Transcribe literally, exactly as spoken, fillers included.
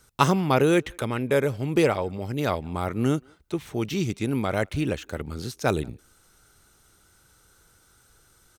اَہم مرٲٹھۍ کمانڈر ہمبی راو موہَنے آو مارنہٕ تہٕ فوجی ہیٚتِن مراٹھی لشکر منٛزٕ ژلٕنۍ۔